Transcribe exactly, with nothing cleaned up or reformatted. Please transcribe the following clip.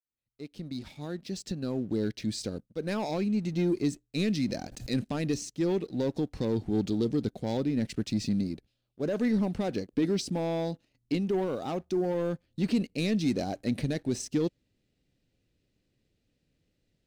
it can be hard just to know where to start. But now all you need to do is Angie that and find a skilled local pro who will deliver the quality and expertise you need. Whatever your home project, big or small, indoor or outdoor, you can Angie that and connect with skilled